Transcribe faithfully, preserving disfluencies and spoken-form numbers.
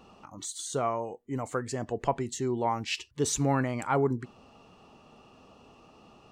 So, you know, for example, Puppy two launched this morning. I wouldn't be